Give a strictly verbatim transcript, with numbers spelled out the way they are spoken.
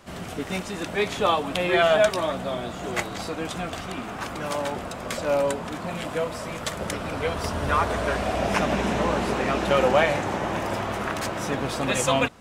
He thinks he's a big shot with hey, three uh, chevrons on his shoulders. So there's no key. No. So we can go see. We can go knock at their somebody's door so they don't tow it away. See if there's somebody. There's somebody